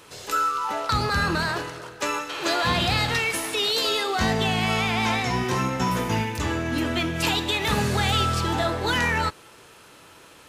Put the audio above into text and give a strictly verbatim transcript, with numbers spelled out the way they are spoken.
Oh mama, will I ever see you again? You've been taken away to the world.